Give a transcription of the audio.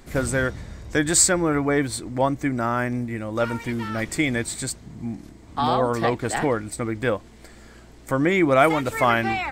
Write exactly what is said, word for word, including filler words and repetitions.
because they're they're just similar to waves one through nine, you know, eleven through nineteen. It's just more locust horde. It's no big deal. For me, what I wanted to find